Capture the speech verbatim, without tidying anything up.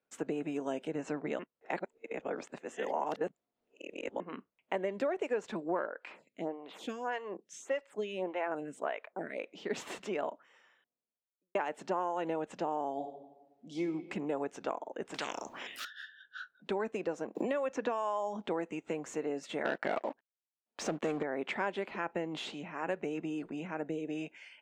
the baby like it is a real physiologist. And then Dorothy goes to work, and Sean sits leaning down and is like, all right, here's the deal. Yeah, it's a doll. I know it's a doll. You can know it's a doll. It's a doll. Dorothy doesn't know it's a doll. Dorothy thinks it is Jericho. Something very tragic happened. She had a baby. We had a baby.